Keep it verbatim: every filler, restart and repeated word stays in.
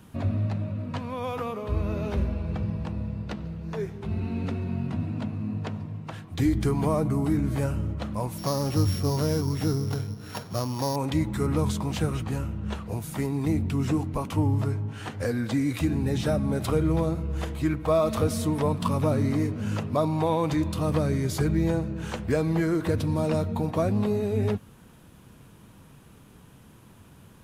Dites-moi d'où il vient, enfin je saurai où je vais. Maman dit que lorsqu'on cherche bien, on finit toujours par trouver. Elle dit qu'il n'est jamais très loin, qu'il part très souvent travailler. Maman dit travailler c'est bien, bien mieux qu'être mal accompagné.